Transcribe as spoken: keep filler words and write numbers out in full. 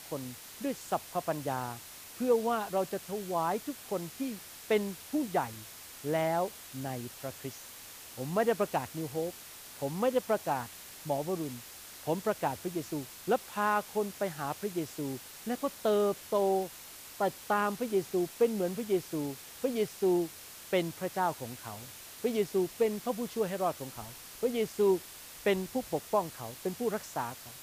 คนด้วยสัพพปัญญาเพื่อว่าเราจะถวายทุกคนที่เป็นผู้ใหญ่แล้วในพระคริสต์ผมไม่ได้ประกาศ New Hope ผมไม่ได้ประกาศหมอวรุณผมประกาศพระเยซูและพาคนไปหาพระเยซูและก็เติบโตติดตามพระเยซูเป็นเหมือนพระเยซูพระเยซูเป็นพระเจ้าของเขาพระเยซูเป็นพระผู้ช่วยให้รอดของเขาพระเยซูเป็นผู้ปกป้องเขาเป็นผู้รักษาเขา